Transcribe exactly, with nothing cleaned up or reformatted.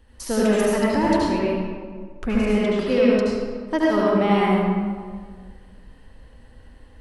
Soldiers and battery, printed and cute, that old man.